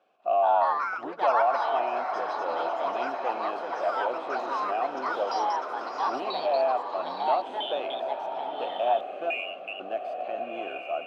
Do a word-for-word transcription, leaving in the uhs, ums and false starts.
Uh, we've got a lot of plans, but uh, the main thing is that that web server is now moved over. We have enough space to add the next ten years, I